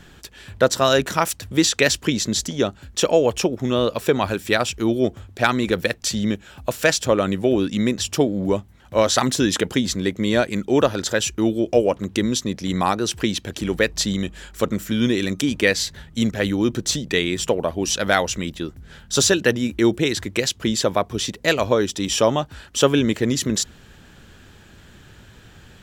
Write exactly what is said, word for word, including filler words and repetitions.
der træder i kraft, hvis gasprisen stiger til over to hundrede og femoghalvfjerds euro per megawatt-time og fastholder niveauet i mindst to uger. Og samtidig skal prisen ligge mere end otteoghalvtreds euro over den gennemsnitlige markedspris per kilowatt-time for den flydende L N G-gas i en periode på ti dage, står der hos Erhvervsmediet. Så selv da de europæiske gaspriser var på sit allerhøjeste i sommer, så vil mekanismen